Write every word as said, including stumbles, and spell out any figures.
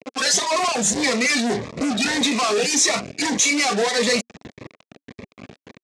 Parece uma novinha mesmo, o grande Valência, que o time agora já